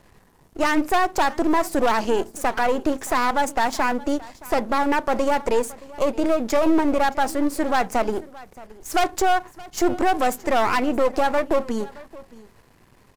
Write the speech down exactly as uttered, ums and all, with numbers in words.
यांचा चातुर्मास सुरू आहे। सकाळी ठीक सहा वाजता शांती सद्भावना पदयात्रेस येथील जैन मंदिरापासून सुरुवात झाली। स्वच्छ शुभ्र वस्त्र आणि डोक्यावर टोपी